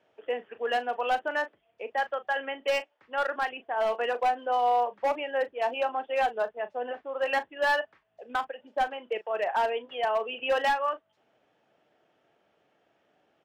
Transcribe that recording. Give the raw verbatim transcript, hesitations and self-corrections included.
estén circulando por las zonas, está totalmente normalizado, pero cuando vos bien lo decías, íbamos llegando hacia zona sur de la ciudad, más precisamente por avenida Ovidio Lagos,